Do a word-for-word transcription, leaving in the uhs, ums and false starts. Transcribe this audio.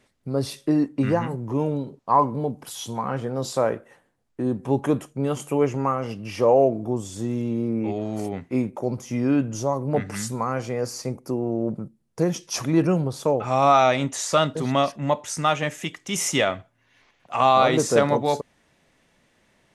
Mas eh, e há Uhum. algum, alguma personagem, não sei, eh, pelo que eu te conheço, tu és mais de jogos e, Ou. e conteúdos, alguma Uhum. personagem assim que tu tens de escolher uma só. Ah, interessante. Tens de Uma, es- uma personagem fictícia. Ah, Olha, isso até é uma pode boa. ser.